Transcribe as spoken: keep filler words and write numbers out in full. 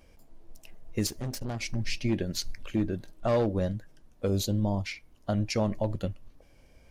His international students included Earl Wynn, Ozan Marsh, and John Ogden.